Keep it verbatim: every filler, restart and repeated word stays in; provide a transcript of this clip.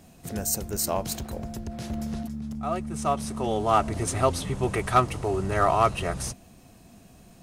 of this obstacle. I like this obstacle a lot because it helps people get comfortable in their objects.